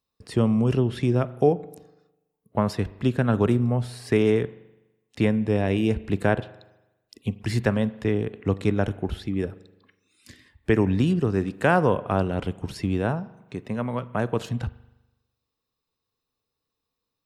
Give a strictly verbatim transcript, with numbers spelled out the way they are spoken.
sección muy reducida, o cuando se explican algoritmos se tiende ahí a explicar implícitamente lo que es la recursividad. Pero un libro dedicado a la recursividad que tenga más de cuatrocientas